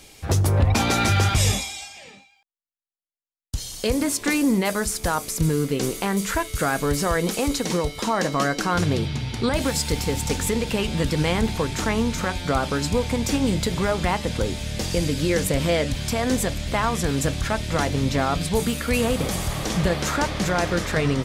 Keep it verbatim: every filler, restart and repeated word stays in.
Industry never stops moving, and truck drivers are an integral part of our economy. Labor statistics indicate the demand for trained truck drivers will continue to grow rapidly. In the years ahead, tens of thousands of truck driving jobs will be created. The Truck Driver Training